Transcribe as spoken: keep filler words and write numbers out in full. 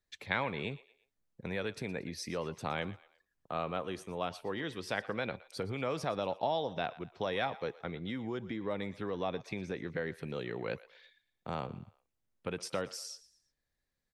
County, and the other team that you see all the time, um, at least in the last four years, was Sacramento. So who knows how that'll all of that would play out? But I mean, you would be running through a lot of teams that you're very familiar with. Um, but it starts